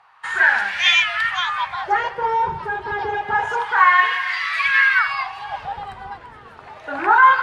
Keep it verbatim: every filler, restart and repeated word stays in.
Jatuh kepada pasukan